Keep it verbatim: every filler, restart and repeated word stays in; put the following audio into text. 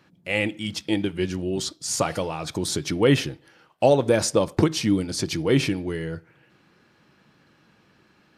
and each individual's psychological situation. All of that stuff puts you in a situation where